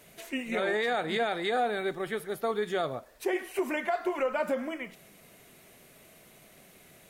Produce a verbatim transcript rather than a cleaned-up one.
fiu. Da, iar, iar, iar îmi reproșez că stau degeaba. Ți-ai suflecat tu vreodată mâini?